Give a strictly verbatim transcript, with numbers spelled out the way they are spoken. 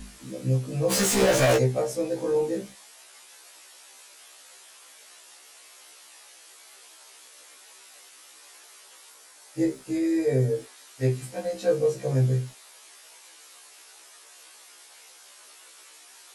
No, no, no sé si las arepas son de Colombia. ¿Qué, qué, ¿De qué están hechas básicamente?